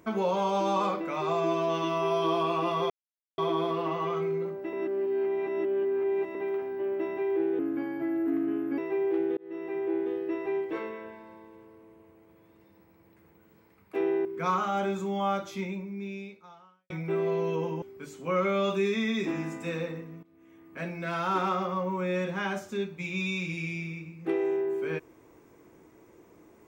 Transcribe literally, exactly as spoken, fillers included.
walk on. God is watching me, I know. This world is dead, and now it has to be